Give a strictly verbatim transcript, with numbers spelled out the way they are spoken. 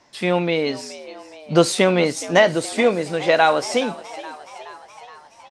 filmes, dos filmes, né, dos filmes no geral assim,